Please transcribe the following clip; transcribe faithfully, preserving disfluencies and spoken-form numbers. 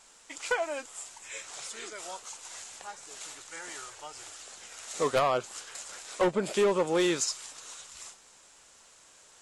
Credits! As soon as I walk past it, there's a barrier of buzzing. Oh god. Open field of leaves.